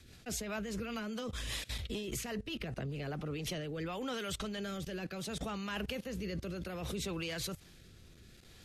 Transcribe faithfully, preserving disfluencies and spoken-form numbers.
se va desgranando y salpica también a la provincia de Huelva. Uno de los condenados de la causa es Juan Márquez, es director de Trabajo y Seguridad Social.